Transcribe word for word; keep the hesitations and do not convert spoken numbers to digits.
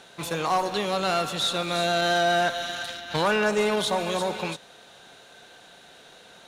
في الأرض ولا في السماء هو الذي يصوركم